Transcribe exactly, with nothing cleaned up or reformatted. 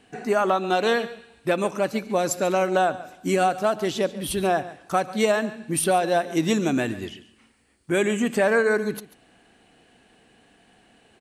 ettiği alanları demokratik vasıtalarla ihata teşebbüsüne katiyen müsaade edilmemelidir. Bölücü terör örgütü